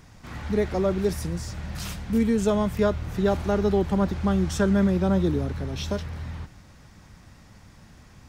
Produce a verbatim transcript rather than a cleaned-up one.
direkt alabilirsiniz. Büyüdüğü zaman fiyat fiyatlarda da otomatikman yükselme meydana geliyor arkadaşlar.